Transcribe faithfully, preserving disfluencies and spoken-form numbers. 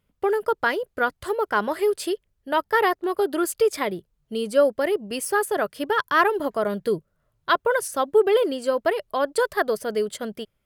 ଆପଣଙ୍କ ପାଇଁ ପ୍ରଥମ କାମ ହେଉଛି ନକାରାତ୍ମକ ଦୃଷ୍ଟି ଛାଡ଼ି ନିଜ ଉପରେ ବିଶ୍ୱାସ ରଖିବା ଆରମ୍ଭ କରନ୍ତୁ। ଆପଣ ସବୁବେଳେ ନିଜ ଉପରେ ଅଯଥା ଦୋଷ ଦେଉଛନ୍ତି।